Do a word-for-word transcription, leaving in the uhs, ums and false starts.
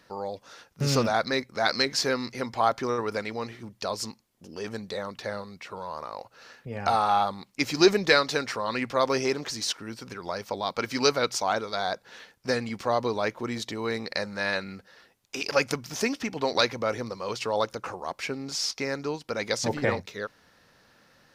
rural. Mm. So that make that makes him him popular with anyone who doesn't live in downtown Toronto. Yeah. Um, if you live in downtown Toronto, you probably hate him because he screws with your life a lot. But if you live outside of that, then you probably like what he's doing. And then, he, like the, the things people don't like about him the most are all like the corruption scandals. But I guess if okay. you don't care